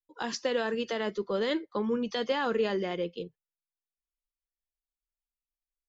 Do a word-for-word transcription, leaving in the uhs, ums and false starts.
astero argitaratuko den Komunitatea orrialdearekin.